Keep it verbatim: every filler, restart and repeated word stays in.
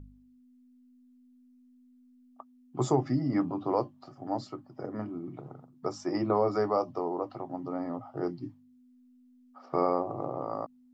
بص، هو في بطولات في مصر بتتعمل، بس ايه اللي هو زي بقى الدورات الرمضانية والحاجات دي. ف